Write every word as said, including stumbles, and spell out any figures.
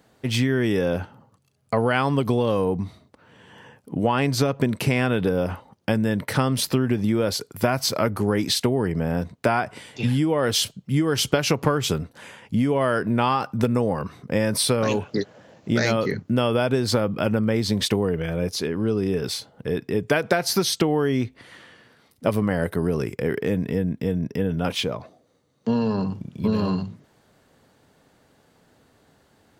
Nigeria, around the globe, winds up in Canada, and then comes through to the U S. That's a great story, man. That yeah. you are a, you are a special person. You are not the norm, and so Thank you, you Thank know, you. no, that is a, an amazing story, man. It's it really is. It, it that that's the story of America, really, in in in in a nutshell. Mm, you mm. know.